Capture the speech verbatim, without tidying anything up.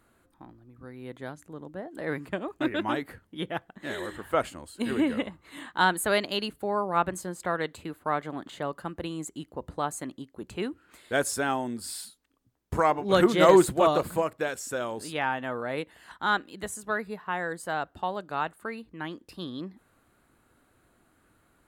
Hold on, let me readjust a little bit. There we go. Oh, your mic? Yeah. Yeah, we're professionals. Here we go. um, so in eighty-four, Robinson started two fraudulent shell companies, Equiplus and Equitu. That sounds probably, who knows what the fuck that sells. Yeah, I know, right? Um, this is where he hires uh, Paula Godfrey, nineteen.